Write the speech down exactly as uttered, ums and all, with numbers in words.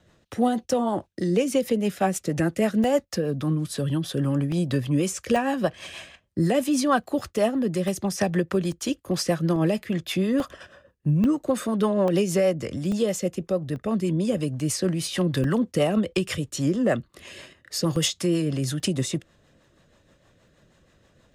pointant les effets néfastes d'Internet, dont nous serions selon lui devenus esclaves, la vision à court terme des responsables politiques concernant la culture. Nous confondons les aides liées à cette époque de pandémie avec des solutions de long terme, écrit-il, sans rejeter les outils de substitution